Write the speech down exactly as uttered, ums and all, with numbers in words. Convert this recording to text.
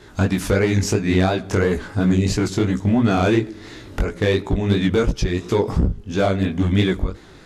a differenza di altre amministrazioni comunali, perché il comune di Berceto già nel duemilaquattordici